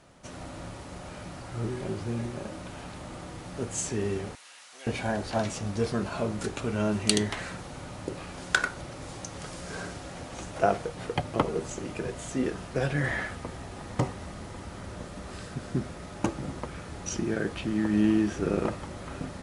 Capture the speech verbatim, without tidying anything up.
Let's see. I'm gonna try and find some different hub to put on here. Stop it. For, oh, let's see. Can I see it better? C R T V. So.